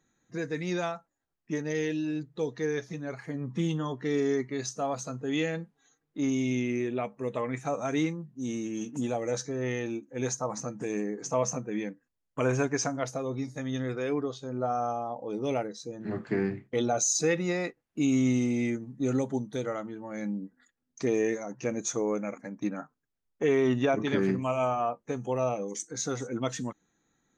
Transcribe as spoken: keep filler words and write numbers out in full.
entretenida, tiene el toque de cine argentino que, que está bastante bien y la protagoniza Darín y, y la verdad es que él, él está, bastante, está bastante bien. Parece ser que se han gastado quince millones de euros en la, o de dólares en, okay. en la serie y, y es lo puntero ahora mismo en, que, que han hecho en Argentina. Eh, ya okay. tiene firmada temporada dos, eso es el máximo.